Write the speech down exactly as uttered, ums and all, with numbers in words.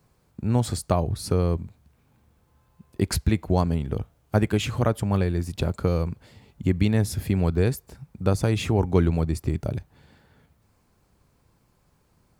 nu o să stau să explic oamenilor. Adică și Horațiu Mălăile zicea că e bine să fii modest, dar să ai și orgoliu modestiei tale.